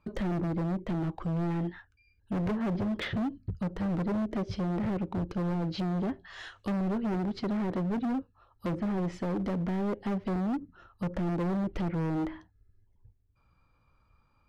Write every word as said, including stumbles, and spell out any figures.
otambwire mita makumi ana ruga aha junction otambwire mita kyenda aha ruguuto rwa Jinja omuro ohindukire ahari buryo oza ahari Saida Bayo Avenue otambwire mita rwenda.